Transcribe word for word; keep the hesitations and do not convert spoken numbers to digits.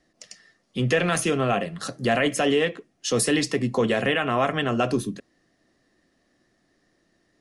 Internazionalaren jarraitzaileek sozialistekiko jarrera nabarmen aldatu zuten.